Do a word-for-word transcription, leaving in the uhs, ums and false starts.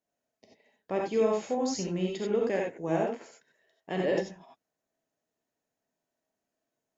But you are forcing me to look at wealth and at